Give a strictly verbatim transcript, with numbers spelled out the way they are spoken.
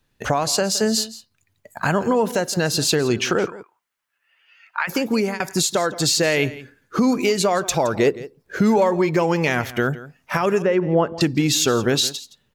processes, I don't know if that's necessarily true. I think we have to start to say, who is our target? Who are we going after? How do they want to be serviced?